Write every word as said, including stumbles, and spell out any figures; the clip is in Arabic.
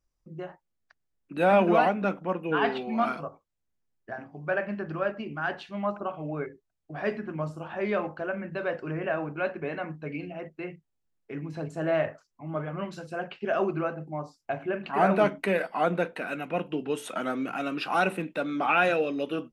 ده ده احنا دلوقتي وعندك برضو. ما عادش في مسرح. يعني خد بالك انت دلوقتي ما عادش في مسرح و... وحته المسرحيه والكلام من ده بقت قليله قوي. دلوقتي بقينا متجهين لحته ايه؟ المسلسلات. هم بيعملوا مسلسلات كتير قوي دلوقتي في مصر، افلام كتير قوي. عندك عندك انا برضو، بص، انا انا مش عارف انت معايا ولا ضد.